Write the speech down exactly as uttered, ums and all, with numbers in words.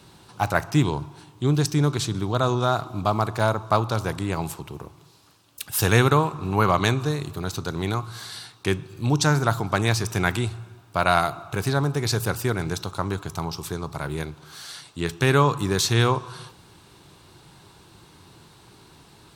atractivo y un destino que sin lugar a duda va a marcar pautas de aquí a un futuro. Celebro nuevamente, y con esto termino, que muchas de las compañías estén aquí para precisamente que se cercioren de estos cambios que estamos sufriendo para bien. Y espero y deseo